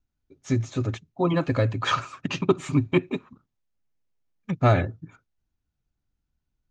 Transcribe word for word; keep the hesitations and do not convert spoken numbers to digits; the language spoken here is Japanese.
ついてちょっと健康になって帰ってくることができますね。はい。